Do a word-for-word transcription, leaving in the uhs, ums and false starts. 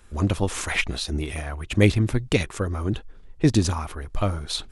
wonderful freshness in the air which made him forget for a moment his desire for repose.